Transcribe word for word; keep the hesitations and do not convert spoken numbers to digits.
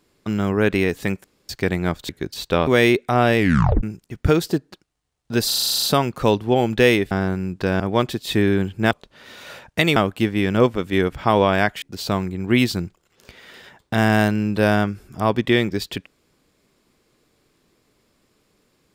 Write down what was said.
already. I think it's getting off to a good start. Anyway, I you posted this song called Warm Day, and uh, I wanted to now anyhow give you an overview of how I actually the song in Reason. And um, I'll be doing this to